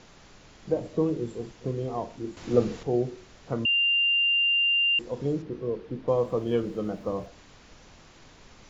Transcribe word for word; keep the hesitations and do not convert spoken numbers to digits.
That stone is opening out this Lempo camera. It's opening to uh, people familiar with the matter.